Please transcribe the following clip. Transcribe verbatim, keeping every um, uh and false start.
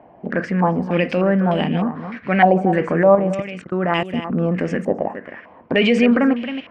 el próximo año, sobre todo en moda, ¿no? Con análisis de colores, texturas, sentimientos, etcétera. Pero yo siempre me